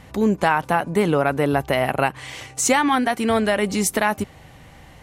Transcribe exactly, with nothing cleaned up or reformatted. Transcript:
puntata dell'Ora della Terra. Siamo andati in onda registrati